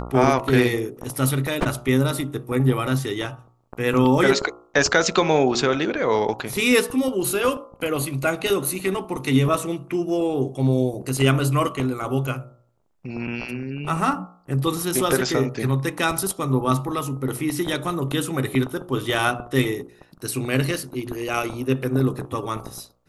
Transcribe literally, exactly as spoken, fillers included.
Ah, ok. porque está cerca de las piedras y te pueden llevar hacia allá. Pero Pero es, oye, ca- es casi como buceo libre o, o qué? sí, es como buceo, pero sin tanque de oxígeno porque llevas un tubo como que se llama snorkel en la boca. Mm, Ajá, entonces qué eso hace que, que interesante. no te canses cuando vas por la superficie, ya cuando quieres sumergirte, pues ya te, te sumerges y ya ahí depende de lo que tú aguantes.